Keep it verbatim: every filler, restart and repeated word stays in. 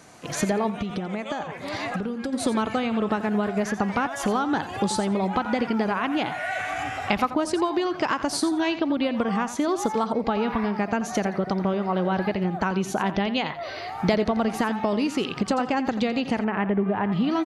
sedalam tiga meter. Beruntung Sumarto yang merupakan warga setempat selamat usai melompat dari kendaraannya. Evakuasi mobil ke atas sungai kemudian berhasil setelah upaya pengangkatan secara gotong royong oleh warga dengan tali seadanya. Dari pemeriksaan polisi, kecelakaan terjadi karena ada dugaan hilang